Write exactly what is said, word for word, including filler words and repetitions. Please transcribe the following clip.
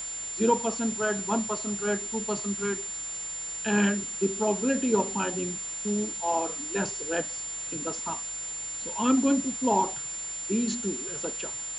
zero percent credit, one percent credit, two percent credit, and the probability of finding two or less reds in the sum. So I'm going to plot these two as a chart.